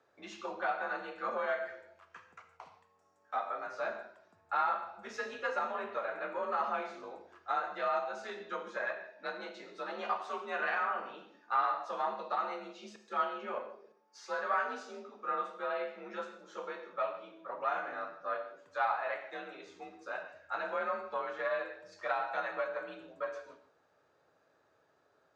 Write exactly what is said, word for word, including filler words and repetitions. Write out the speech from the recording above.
když koukáte na někoho, jak chápeme se, a vy sedíte za monitorem nebo na hajzlu a děláte si dobře nad něčím, co není absolutně reálný a co vám totálně ničí sexuální život. Sledování snímků pro dospělých může způsobit velký problémy, a to je třeba erektilní dysfunkce, anebo jenom to, že zkrátka nebudete mít vůbec chuť